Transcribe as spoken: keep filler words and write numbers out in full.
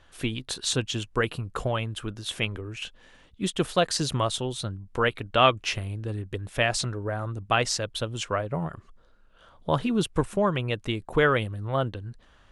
feats, such as breaking coins with his fingers, used to flex his muscles and break a dog chain that had been fastened around the biceps of his right arm. While he was performing at the aquarium in London,